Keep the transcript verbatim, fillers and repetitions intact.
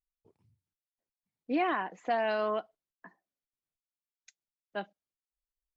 Yeah, so the